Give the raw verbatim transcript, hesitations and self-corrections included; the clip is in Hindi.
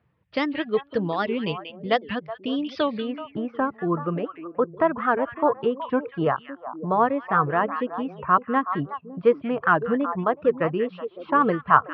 चंद्रगुप्त मौर्य ने लगभग तीन सौ बीस ईसा पूर्व में उत्तर भारत को एकजुट किया, मौर्य साम्राज्य की स्थापना की, जिसमें आधुनिक मध्य प्रदेश शामिल था।